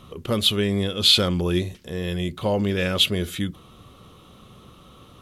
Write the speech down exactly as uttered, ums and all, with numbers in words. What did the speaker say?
Pennsylvania Assembly, and he called me to ask me a few